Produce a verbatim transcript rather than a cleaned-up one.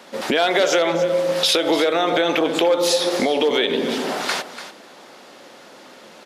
Ne angajăm să guvernăm pentru toți moldovenii.